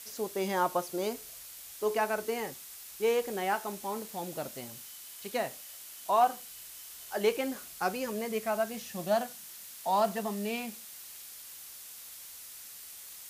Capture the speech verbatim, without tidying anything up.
होते हैं आपस में तो क्या करते हैं, ये एक नया कंपाउंड फॉर्म करते हैं, ठीक है। और लेकिन अभी हमने देखा था कि शुगर और जब हमने